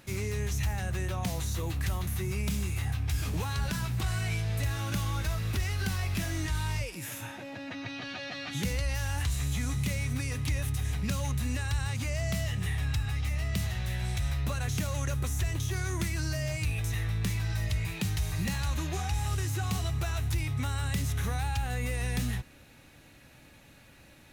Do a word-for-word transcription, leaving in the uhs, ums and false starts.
Ears have it all so comfy, while I bite down on a bit like a knife. Yeah, you gave me a gift, no denying, but I showed up a century late. Now the world is all about deep minds crying.